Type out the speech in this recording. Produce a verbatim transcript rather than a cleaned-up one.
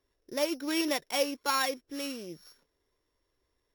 Lay green at A five, please.